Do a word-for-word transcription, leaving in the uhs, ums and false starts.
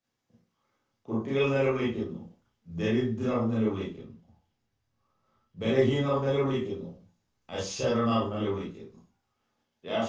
കുട്ടികൾ നിലവിളിക്കുന്നു, ദരിദ്രർ നിലവിളിക്കുന്നു, ബലഹീനർ നിലവിളിക്കുന്നു, അശരണർ നിലവിളിക്കുന്നു.